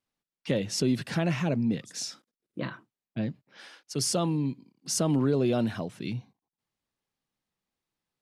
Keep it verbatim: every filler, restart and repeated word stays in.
Okay, so you've kind of had a mix. Yeah. Right? So some some really unhealthy,